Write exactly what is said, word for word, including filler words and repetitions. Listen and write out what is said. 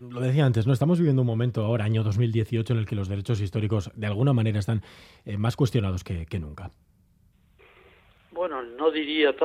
lo decía antes, ¿no? Estamos viviendo un momento ahora, año dos mil dieciocho, en el que los derechos históricos de alguna manera están eh, más cuestionados que, que nunca. Bueno, no diría